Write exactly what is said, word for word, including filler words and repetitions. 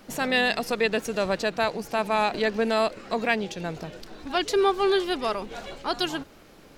Sami o sobie decydować, a ta ustawa jakby no ograniczy nam to. Walczymy o wolność wyboru, o to, żeby